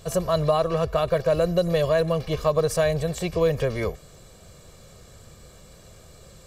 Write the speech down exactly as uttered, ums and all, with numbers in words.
असम अनवारुल हक काकड़ का लंदन में गैर मुल्की खबर रसाई एजेंसी को इंटरव्यू।